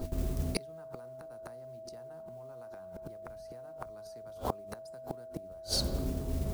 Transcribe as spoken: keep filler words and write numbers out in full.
És una planta de talla mitjana molt elegant i apreciada per les seves qualitats decoratives.